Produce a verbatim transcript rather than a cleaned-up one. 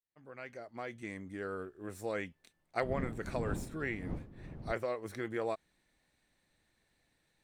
When I got my Game Gear, it was like, I wanted the color screen. I thought it was going to be a lot